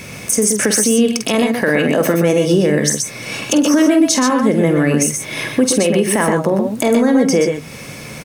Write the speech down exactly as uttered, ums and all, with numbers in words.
is perceived and occurring over many years, including childhood memories, which may be fallible and limited.